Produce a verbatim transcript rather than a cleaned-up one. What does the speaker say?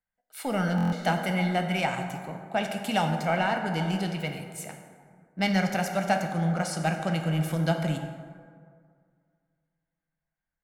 Furono gettate nell'Adriatico, qualche chilometro a largo del Lido di Venezia. Vennero trasportate con un grosso barcone con il fondo a Pri.